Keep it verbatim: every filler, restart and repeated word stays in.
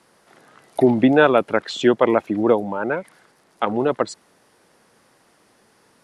Combina l'atracció per la figura humana amb una perspectiva